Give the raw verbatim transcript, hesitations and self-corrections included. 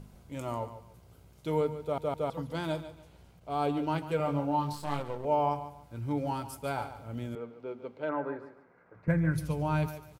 you know, do it, uh, uh, prevent it, uh, you might get on the wrong side of the law, and who wants that? I mean, the, the, the penalties are ten years to life,